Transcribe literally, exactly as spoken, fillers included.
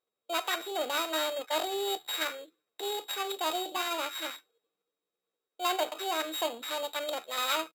และตามที่หนูได้มาหนูก็รีบทำรีบเท่าที่จะรีบได้แล้วค่ะและหนูก็พยายามส่งภายในกำหนดแล้ว